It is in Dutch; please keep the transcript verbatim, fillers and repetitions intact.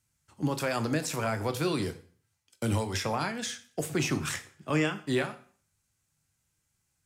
Omdat wij aan de mensen vragen, wat wil je? Een hoger salaris of pensioen? Oh ja? Ja.